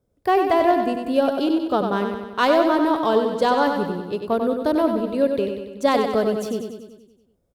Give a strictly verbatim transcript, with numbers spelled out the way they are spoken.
କାଏଦାର ଦ୍ୱିତୀୟ in command Ayman all Zawahiri ଏକ ନୂତନ ଭିଡିଓ ଟେପ୍ ଜାରି କରିଛି।